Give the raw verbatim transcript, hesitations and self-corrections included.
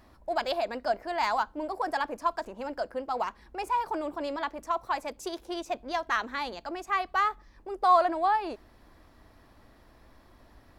อุบัติเหตุมันเกิดขึ้นแล้วอ่ะมึงก็ควรจะรับผิดชอบกับสิ่งที่มันเกิดขึ้นปะวะไม่ใช่คนนู้นคนนี้มารับผิดชอบคอยเช็ดชี้ขี้เช็ดเยี่ยวตามให้อย่างเงี้ยก็ไม่ใช่ปะมึงโตแล้วนะเว้ย